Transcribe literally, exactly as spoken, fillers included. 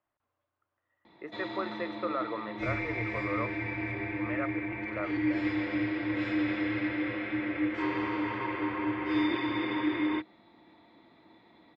Este fue el sexto largometraje de Jodorowsky y su primera película británica.